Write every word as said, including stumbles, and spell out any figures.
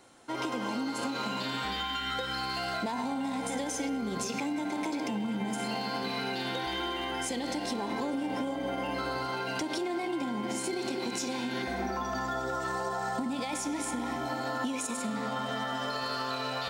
わけではありませんから。魔法が発動するのに時間がかかると思います。その時は宝玉を、時の涙を全てこちらへお願いしますわ、勇者様。